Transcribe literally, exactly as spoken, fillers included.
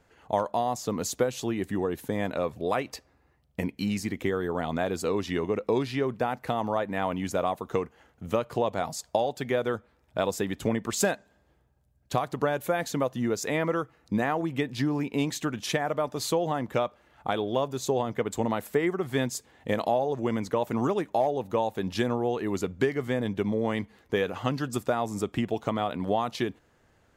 are awesome, especially if you are a fan of light and easy to carry around. That is Ogio. Go to ogio dot com right now and use that offer code THECLUBHOUSE. All together, that'll save you twenty percent. Talk to Brad Faxon about the U S Amateur. Now we get Julie Inkster to chat about the Solheim Cup. I love the Solheim Cup. It's one of my favorite events in all of women's golf and really all of golf in general. It was a big event in Des Moines. They had hundreds of thousands of people come out and watch it.